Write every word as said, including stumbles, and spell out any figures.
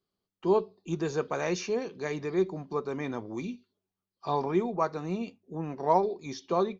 Tot i desaparèixer gairebé completament avui, el riu va tenir un rol històric